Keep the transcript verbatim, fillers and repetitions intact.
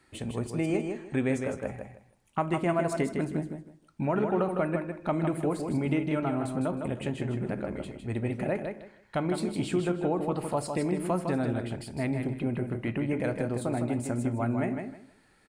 को, इसलिए ये रिवाइज करता है। अब देखिए हमारे स्टेटमेंट्स में model code of conduct come into force immediately on announcement of election schedule by the commission. Very very correct. Commission issued the code for the first time in first general election nineteen fifty one two fifty to. ये कहते हैं दोस्तों nineteen seventy one में